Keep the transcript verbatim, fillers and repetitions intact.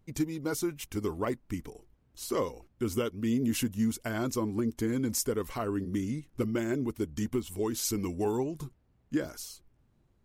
to me message to the right people. So, does that mean you should use ads on LinkedIn instead of hiring me, the man with the deepest voice in the world? Yes.